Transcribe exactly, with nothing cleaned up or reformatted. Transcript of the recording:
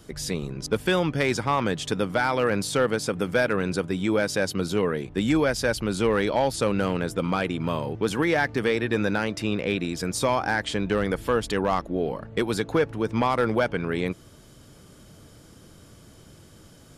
scenes. The film pays homage to the valor and service of the veterans of the U S S Missouri. The U S S Missouri, also known as the Mighty Mo, was reactivated in the nineteen eighties and saw action during the first Iraq War. It was equipped with modern weaponry and